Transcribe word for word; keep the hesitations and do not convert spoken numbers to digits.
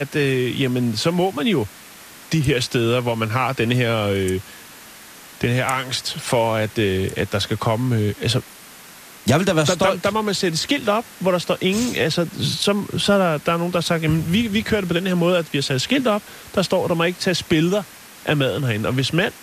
at øh, jamen, så må man jo de her steder, hvor man har denne her, øh, den her angst for, at, øh, at der skal komme... Øh, altså, jeg vil da være stolt. Der, der, der må man sætte skilt op, hvor der står ingen... Altså, så, så er der, der er nogen, der har sagt, jamen, vi, vi kører det på den her måde, at vi har sat skilt op, der står, der må ikke tage billeder af maden herinde. Og hvis, mand,